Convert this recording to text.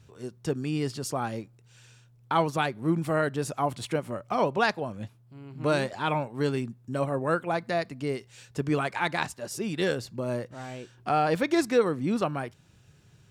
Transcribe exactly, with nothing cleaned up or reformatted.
It, to me, it's just like, I was like rooting for her just off the strength of her. Oh, a black woman. Mm-hmm. But I don't really know her work like that to get, to be like, I got to see this. But right. uh, if it gets good reviews, I might.